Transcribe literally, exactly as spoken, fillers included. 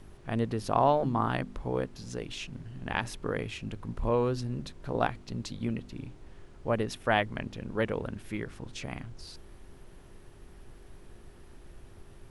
and it is all my poetization and aspiration to compose and to collect into unity what is fragment and riddle and fearful chance.